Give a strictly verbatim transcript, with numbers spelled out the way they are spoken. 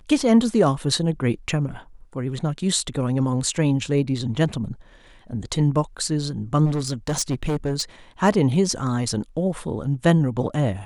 Kit entered the office in a great tremor, for he was not used to going among strange ladies and gentlemen, and the tin boxes and bundles of dusty papers had in his eyes an awful and venerable air.